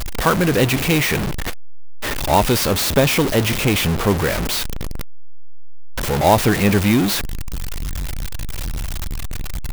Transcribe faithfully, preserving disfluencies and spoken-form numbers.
Department of Education, Office of Special Education Programs. For author interviews,